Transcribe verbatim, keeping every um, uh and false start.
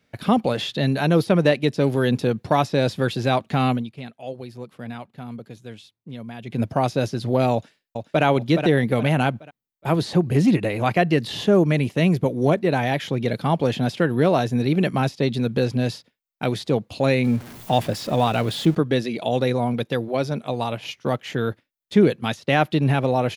accomplished. And I know some of that gets over into process versus outcome, and you can't always look for an outcome because there's, you know, magic in the process as well. But I would get there and go, man, I I was so busy today. Like I did so many things, but what did I actually get accomplished? And I started realizing that even at my stage in the business, I was still playing office a lot. I was super busy all day long, but there wasn't a lot of structure to it. My staff didn't have a lot of